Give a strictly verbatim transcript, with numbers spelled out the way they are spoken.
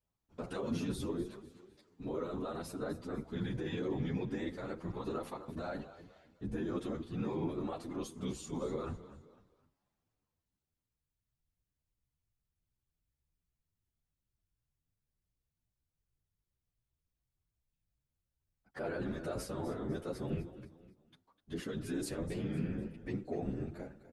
Até os dezoito, morando lá na cidade tranquila. E daí eu me mudei, cara, por conta da faculdade. E daí eu tô aqui no, no Mato Grosso do Sul agora. Cara, a alimentação, a alimentação, deixa eu dizer assim, é bem, bem comum, cara.